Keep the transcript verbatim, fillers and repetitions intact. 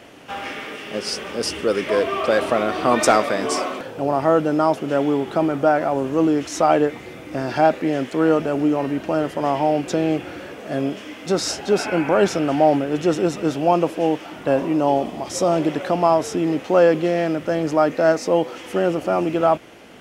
It's, it's really good, play in front of hometown fans. And when I heard the announcement that we were coming back, I was really excited and happy and thrilled that we're going to be playing in front of our home team and just just embracing the moment. It's just it's, it's wonderful that, you know, my son get to come out and see me play again and things like that. So friends and family get out.